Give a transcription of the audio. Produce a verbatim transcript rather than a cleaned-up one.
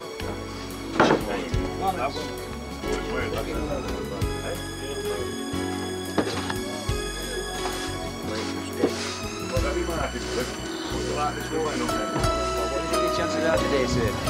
What have you marked? Like this one, okay? What did you get a chance of that today, sir?